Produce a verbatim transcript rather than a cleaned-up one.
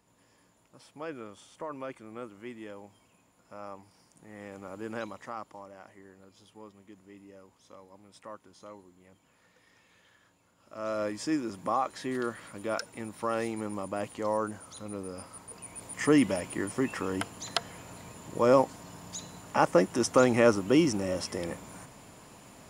I made a, started making another video, um, and I didn't have my tripod out here, and it just wasn't a good video, so I'm going to start this over again. Uh, you see this box here I got in frame in my backyard under the tree back here, the fruit tree. Well, I think this thing has a bee's nest in it.